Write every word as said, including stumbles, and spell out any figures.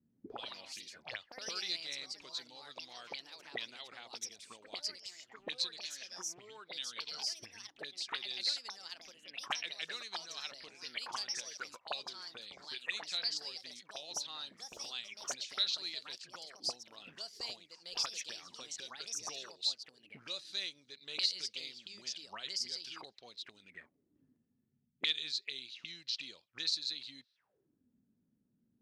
playing all season. Yeah. thirty a game puts him over the mark, and that would happen against Milwaukee. It's an extraordinary event. It's, it is, I don't even know how to put it in the context of other things. But anytime you are the all-time blank, and especially if it's home run, point, touchdowns, like the, the goals, the thing that makes the game win, right? You have to score points to win the game. It is a huge deal. This is a huge